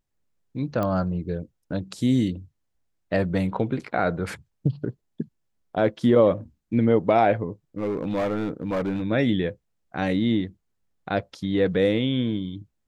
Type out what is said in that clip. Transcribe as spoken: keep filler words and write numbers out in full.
Então, amiga, aqui é bem complicado. Aqui, ó, no meu bairro, eu eu moro, eu moro numa ilha. Aí, aqui é bem.